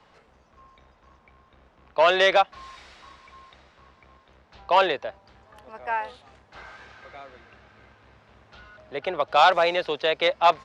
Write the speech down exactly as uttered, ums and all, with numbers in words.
कौन लेगा? कौन लेता है? वकार। लेकिन वकार भाई ने सोचा है कि अब